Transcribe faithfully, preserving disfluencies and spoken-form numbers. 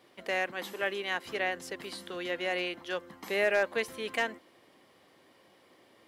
Terme sulla linea Firenze, Pistoia, Viareggio. Per questi cantieri